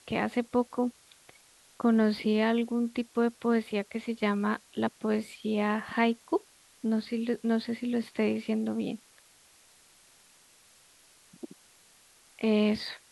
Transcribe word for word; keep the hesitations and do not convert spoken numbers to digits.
que hace poco conocí algún tipo de poesía que se llama la poesía haiku. No sé, si lo- no sé si lo estoy diciendo bien. Eso.